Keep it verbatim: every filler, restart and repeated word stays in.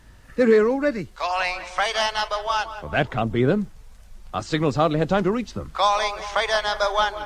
They're here already. Calling freighter number one. Well, that can't be them. Our signals hardly had time to reach them. Calling freighter number one.